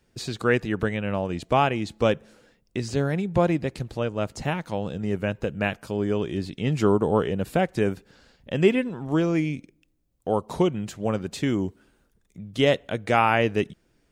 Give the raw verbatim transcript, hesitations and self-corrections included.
This is great that you're bringing in all these bodies, but is there anybody that can play left tackle in the event that Matt Kalil is injured or ineffective? And they didn't really, or couldn't, one of the two, get a guy that